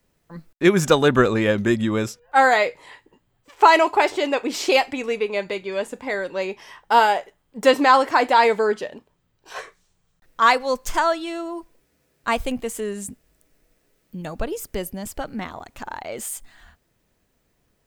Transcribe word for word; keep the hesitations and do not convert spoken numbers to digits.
It was deliberately ambiguous. All right. Final question that we shan't be leaving ambiguous, apparently. Uh, does Malachi die a virgin? I will tell you, I think this is nobody's business but Malachi's.